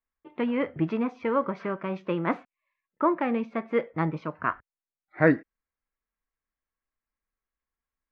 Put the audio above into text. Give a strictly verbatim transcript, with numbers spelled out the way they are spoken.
というビジネス書をご紹介しています。今回の一冊何でしょうか？はい。